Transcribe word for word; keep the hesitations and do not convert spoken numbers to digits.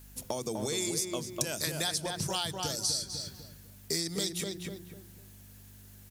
are the ways of death. And that's what pride does. It makes you